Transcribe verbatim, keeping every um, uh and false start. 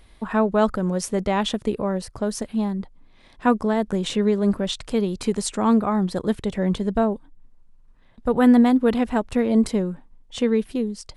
How welcome was the dash of the oars close at hand! How gladly she relinquished Kitty to the strong arms that lifted her into the boat! But when the men would have helped her in too, she refused.